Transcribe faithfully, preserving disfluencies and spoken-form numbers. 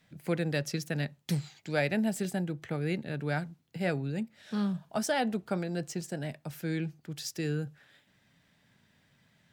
få den der tilstand af, du, du er i den her tilstand, du er plukket ind, eller du er herude, ikke? Mm. Og så er det, du kommer i den der tilstand af at føle, du er til stede.